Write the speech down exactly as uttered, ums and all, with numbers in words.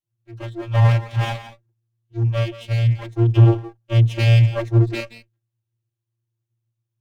Because when I'm happy, you may change what you do and change what you think.